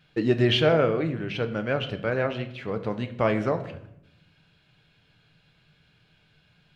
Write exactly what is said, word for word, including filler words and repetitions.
Il y a des chats, euh, oui, le chat de ma mère, j'étais pas allergique, tu vois. Tandis que par exemple,